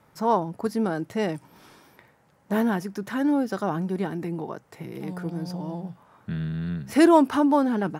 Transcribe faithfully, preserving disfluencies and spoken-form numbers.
그래서 코지마한테 나는 아직도 타노유자가 완결이 안 된 것 같아. 그러면서 음. 새로운 판본을 하나